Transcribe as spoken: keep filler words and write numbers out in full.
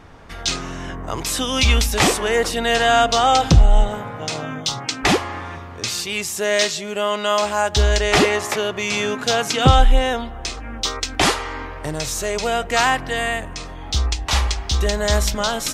I'm too used to switching it up, oh, oh, oh. She says you don't know how good it is to be you, cause you're him. And I say, well, goddamn. Then ask myself,